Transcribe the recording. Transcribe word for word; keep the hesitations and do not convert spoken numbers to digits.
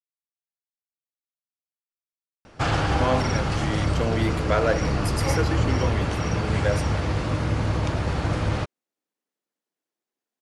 De John Wick, bailarina. Não sei se você assistiu John Wick no universo.